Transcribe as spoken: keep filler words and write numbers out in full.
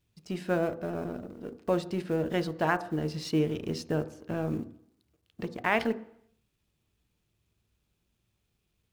positieve, uh, het positieve resultaat van deze serie is dat, um, dat je eigenlijk